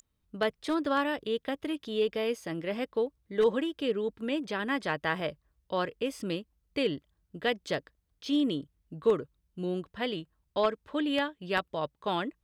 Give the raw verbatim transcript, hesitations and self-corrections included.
बच्चों द्वारा एकत्र किए गए संग्रह को लोहड़ी के रूप में जाना जाता है और इसमें तिल, गज्जक, चीनी, गुड़, मूंगफली और फुलिया या पॉपकॉर्न